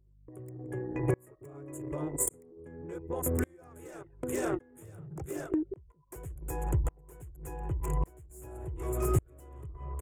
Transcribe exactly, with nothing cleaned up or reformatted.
Faut pas que tu penses, ne pense plus à rien, rien, rien, rien.